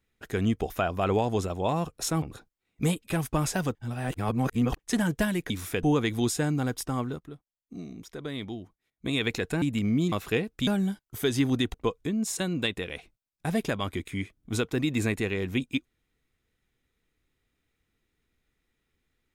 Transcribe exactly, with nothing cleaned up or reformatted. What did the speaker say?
reconnu pour faire valoir vos avoirs, cendre. Mais quand vous pensez à votre... Tu sais, dans le temps, les... vous faites beau avec vos scènes dans la petite enveloppe, là. Hum, c'était bien beau. Mais avec le temps, il y a des millions de frais, puis vous faisiez vos dépôts pas une scène d'intérêt. Avec la Banque Q, vous obtenez des intérêts élevés et